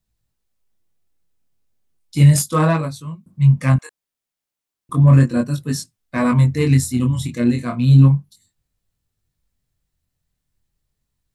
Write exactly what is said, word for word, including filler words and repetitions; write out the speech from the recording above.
Tienes toda la razón, me encanta cómo retratas pues claramente el estilo musical de Camilo.